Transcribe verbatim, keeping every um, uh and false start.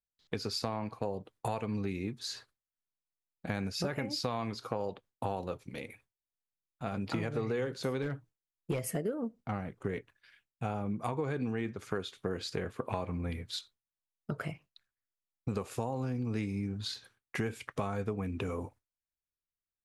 is a song called Autumn Leaves, and the second okay. song is called All of Me. Um, do you All have right. the lyrics over there? Yes, I do. All right, great. Um, I'll go ahead and read the first verse there for Autumn Leaves. Okay. The falling leaves drift by the window.